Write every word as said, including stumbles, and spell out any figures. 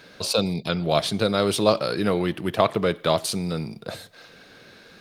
And and Washington, I was a lot. You know, we we talked about Dotson and